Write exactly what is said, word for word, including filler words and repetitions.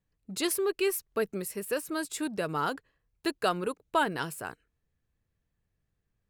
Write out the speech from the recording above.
جسمہٕ کِس پٔتمِس حصس منٛز چھُ دٮ۪ماغ تہٕ کمبرُک پَن آسان۔